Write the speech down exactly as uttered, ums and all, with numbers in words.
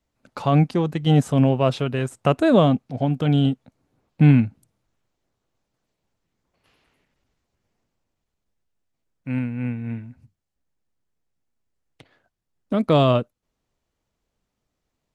環境的にその場所です。例えば、本当に、うん、うん、うん、うん。なんか、